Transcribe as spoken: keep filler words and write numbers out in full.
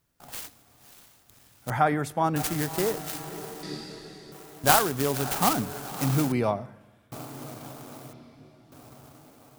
Or how you're responding to your kids. That reveals a ton in who we are.